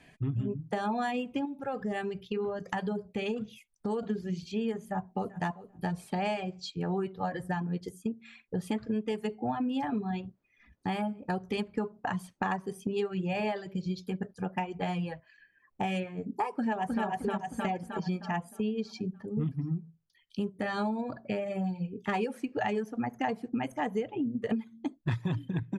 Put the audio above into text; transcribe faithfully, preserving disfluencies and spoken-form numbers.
Uhum. Então, aí tem um programa que eu adotei todos os dias, das sete a oito horas da noite, assim, eu sento na T V com a minha mãe, né? É o tempo que eu passo, passo assim, eu e ela, que a gente tem para trocar ideia, é, né, com relação, com relação às séries que a gente assiste e tudo. Uhum. Então, é, aí eu fico, aí eu sou mais, eu fico mais caseira ainda, né?